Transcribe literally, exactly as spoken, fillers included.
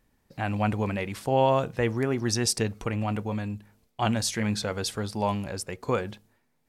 and Wonder Woman eighty-four, they really resisted putting Wonder Woman on a streaming service for as long as they could.